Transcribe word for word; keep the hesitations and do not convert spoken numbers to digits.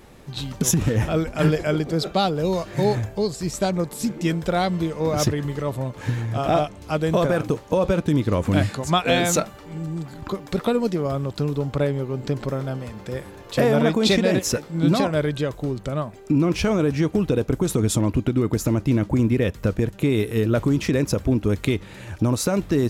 Gito, sì. alle, alle, alle tue spalle o, o, o si stanno zitti entrambi o apri sì. il microfono a, a, ad entrare. Ho aperto, ho aperto i microfoni. Ecco, ma eh, sa- per quale motivo hanno ottenuto un premio contemporaneamente? C'è è una, una coincidenza. C'è, non no, c'è una regia occulta, no? Non c'è una regia occulta ed è per questo che sono tutte e due questa mattina qui in diretta, perché eh, la coincidenza appunto è che nonostante